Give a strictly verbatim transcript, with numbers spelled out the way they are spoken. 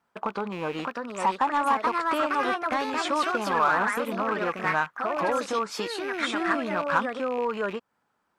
ことにより、魚は特定の物体に焦点を合わせる能力が向上し、周囲の環境をより